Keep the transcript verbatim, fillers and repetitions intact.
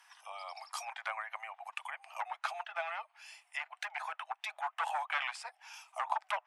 মুখ্যমন্ত্ৰী ডাঙৰীয়াক আমি অৱগত কৰিম আৰু মুখ্যমন্ত্ৰী ডাঙৰীয়াও এই গোটেই বিষয়টো অতি গুৰুত্ব সহকাৰে লৈছে আৰু খুব